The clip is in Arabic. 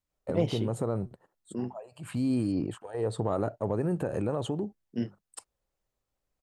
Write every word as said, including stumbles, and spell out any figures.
ممكن ماشي. مثلا مم. صبع يجي فيه شويه، صبع لا. وبعدين انت اللي انا اقصده، مم.